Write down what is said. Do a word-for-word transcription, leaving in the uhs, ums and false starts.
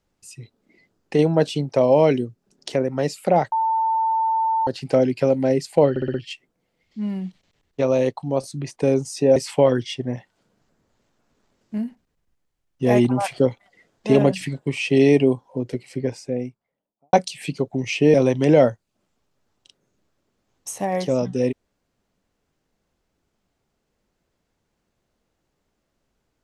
Tem uma tinta óleo que ela é mais fraca. Uma tinta óleo que ela é mais forte. Hum. Ela é com uma substância mais forte, né? Hum? E é aí não fica... Tem é. uma que fica com cheiro, outra que fica sem. A que fica com cheiro, ela é melhor. Certo. Que ela adere